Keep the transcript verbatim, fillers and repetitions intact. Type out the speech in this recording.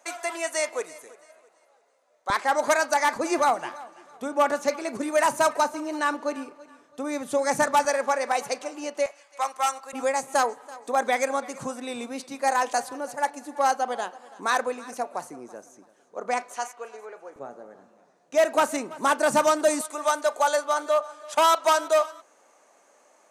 দেখতে নিয়ে যে করেছে পাকা বখরার জায়গা খুঁজি পাও না তুই মোটরসাইকেলে ঘুরি বেড়াচ্ছাও ক্রসিং এর নাম করি তুমি চৌগাছার বাজারের পরে বাইসাইকেল নিয়েতে পং পং করে বেড়াচ্ছাও তোমার ব্যাগের মধ্যে খুঁজলি লিপস্টিক আর আলটা শুনো ছাড়া কিছু পাওয়া যাবে না মার বলি কি সব ক্রসিং এ যাচ্ছি ওর ব্যাগ সার্চ করলি বলে বই পাওয়া যাবে না কের ক্রসিং মাদ্রাসা বন্ধ স্কুল বন্ধ কলেজ বন্ধ সব বন্ধ